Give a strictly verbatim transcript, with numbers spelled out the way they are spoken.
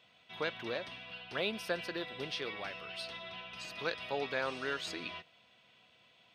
Equipped with rain-sensitive windshield wipers, split fold-down rear seat,